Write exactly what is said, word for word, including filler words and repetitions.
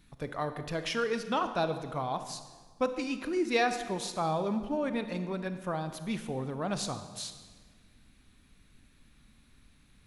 Gothic architecture is not that of the Goths, but the ecclesiastical style employed in England and France before the Renaissance.